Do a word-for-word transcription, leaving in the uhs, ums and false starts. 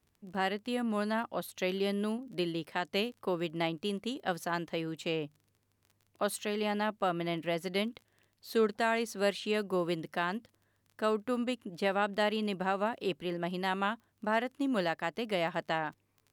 ભારતીય મૂળના ઓસ્ટ્રેલિયનનું દિલ્હી ખાતે કોવિડ નાઇન્ટીનથી અવસાન થયું છે. ઓસ્ટ્રેલિયાના પરમનન્ટ રેઝિડેન્ટ સુડતાળીસ વર્ષીય ગોવિંદ કાંત કૌટુંબિક જવાબદારી નિભાવવા એપ્રિલ મહિનામાં ભારતની મુલાકાતે ગયા હતા.